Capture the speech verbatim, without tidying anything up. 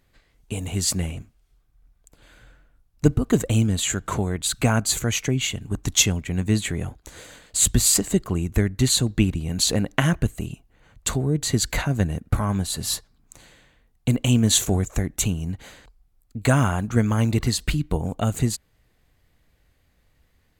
in his name. The book of Amos records God's frustration with the children of Israel, specifically their disobedience and apathy towards his covenant promises. In Amos four thirteen, God reminded his people of his